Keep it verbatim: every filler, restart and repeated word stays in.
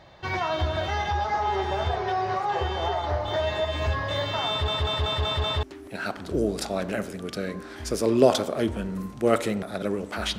It happens all the time in everything we're doing. So there's a lot of open working and a real passion